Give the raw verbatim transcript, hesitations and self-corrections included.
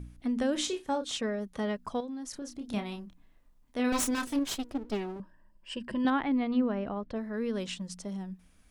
and though she felt sure that a coldness was beginning, there was nothing she could do. She could not in any way alter her relations to him.